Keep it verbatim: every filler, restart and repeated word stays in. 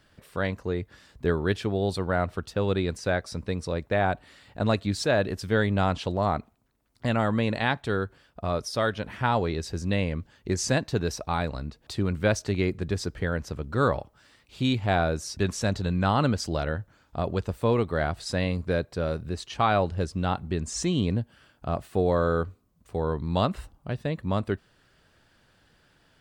frankly. There are rituals around fertility and sex and things like that. And like you said, it's very nonchalant. And our main actor, uh, Sergeant Howie is his name, is sent to this island to investigate the disappearance of a girl. He has been sent an anonymous letter uh, with a photograph saying that uh, this child has not been seen uh, for for a month, I think, month or